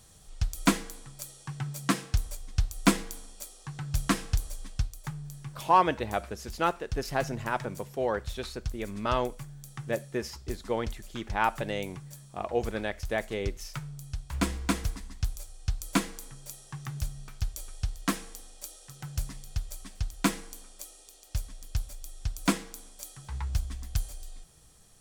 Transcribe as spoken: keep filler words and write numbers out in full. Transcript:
Common to have this. It's not that this hasn't happened before. It's just that the amount that this is going to keep happening uh, over the next decades.